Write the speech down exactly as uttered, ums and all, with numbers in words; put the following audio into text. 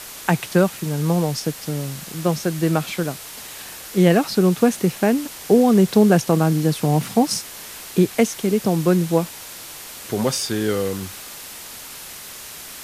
acteur finalement dans cette, euh, dans cette démarche-là. Et alors, selon toi, Stéphane, où en est-on de la standardisation en France et est-ce qu'elle est en bonne voie ? Pour moi, c'est, euh,